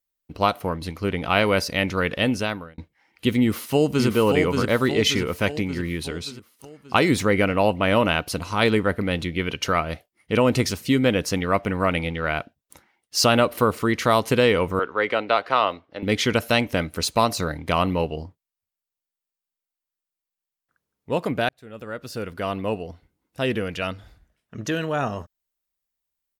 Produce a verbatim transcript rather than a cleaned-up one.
platforms including iOS, Android, and Xamarin, giving you full visibility full over visi- every issue visi- affecting visi- your users. Visi- I use Raygun in all of my own apps and highly recommend you give it a try. It only takes a few minutes and you're up and running in your app. Sign up for a free trial today over at raygun dot com and make sure to thank them for sponsoring Gone Mobile. Welcome back to another episode of Gone Mobile. How you doing, John? I'm doing well.